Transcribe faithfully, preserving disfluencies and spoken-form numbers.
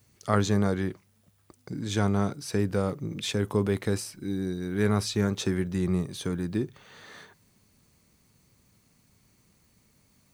Arjenari, Jana Seyda, Şerko Bekes, e, Renascihan çevirdiğini söyledi.